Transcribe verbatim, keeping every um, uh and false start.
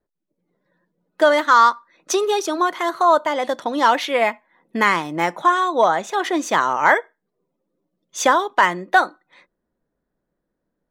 各位好，今天熊猫太后带来的童谣是奶奶夸我孝顺小儿。小板凳